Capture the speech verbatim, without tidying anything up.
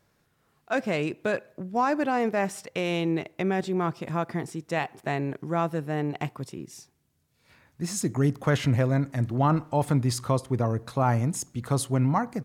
Okay, but why would I invest in emerging market hard currency debt then rather than equities? This is a great question, Helen, and one often discussed with our clients, because when market